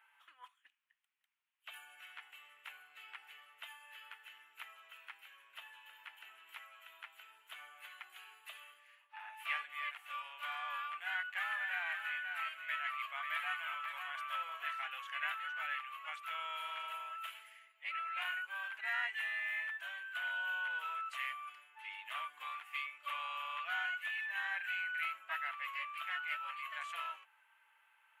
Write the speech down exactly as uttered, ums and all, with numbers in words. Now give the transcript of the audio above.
Hacia el Bierzo va una cabra, ven aquí Pamela, no lo comas todo, deja los geranios, valen un pastón. En un largo trayecto en coche, vino con cinco gallinas, rin, rin, paca, peque, pica, qué bonitas son.